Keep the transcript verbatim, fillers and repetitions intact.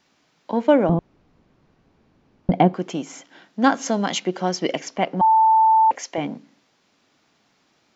Overall, equities, not so much because we expect more to expand.